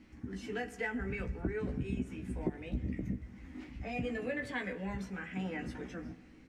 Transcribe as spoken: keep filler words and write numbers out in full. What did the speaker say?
She lets down her milk real easy for me. And in the wintertime, it warms my hands, which are